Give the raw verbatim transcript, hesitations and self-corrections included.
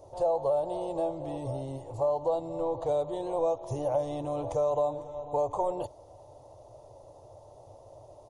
ضنينا به فظنك بالوقت عين الكرم وكن